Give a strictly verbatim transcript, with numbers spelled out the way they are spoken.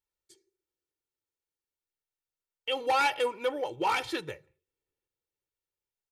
And why? And number one, why should they?